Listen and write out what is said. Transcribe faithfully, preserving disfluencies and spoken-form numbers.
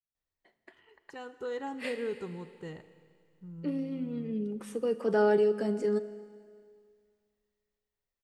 ちゃんと選んでると思って。うーうん。ん、すごいこだわりを感じます。